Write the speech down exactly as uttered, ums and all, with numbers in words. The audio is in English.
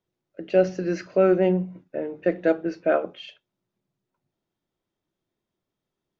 adjusted his clothing, and picked up his pouch.